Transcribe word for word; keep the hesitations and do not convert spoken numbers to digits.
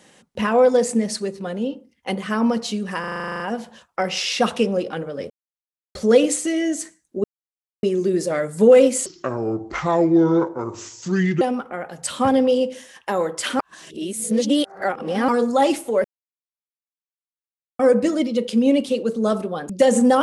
Powerlessness with money and how much you have are shockingly unrelated. Places we lose our voice, our power, our freedom, our autonomy, our time, our life force, our ability to communicate with loved ones does not